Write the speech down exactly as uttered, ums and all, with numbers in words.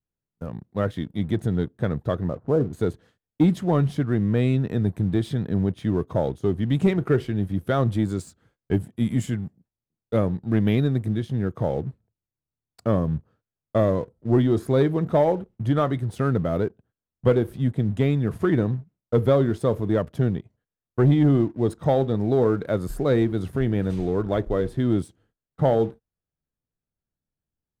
Um, well, actually, it gets into kind of talking about slaves. It says, each one should remain in the condition in which you were called. So if you became a Christian, if you found Jesus, if you should um, remain in the condition you're called. Um, uh, were you a slave when called? Do not be concerned about it. But if you can gain your freedom, avail yourself of the opportunity. For he who was called in the Lord as a slave is a free man in the Lord. Likewise, who is called